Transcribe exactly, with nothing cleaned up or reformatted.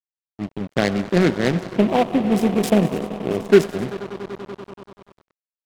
Frequent Chinese immigrants can often visit the center or system